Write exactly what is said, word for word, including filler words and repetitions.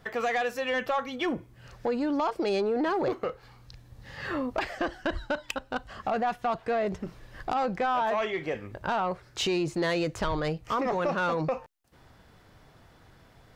Because I got to sit here and talk to you. Well, you love me and you know it. Oh, that felt good. Oh, God. That's all you're getting. Oh, geez, now you tell me. I'm going home.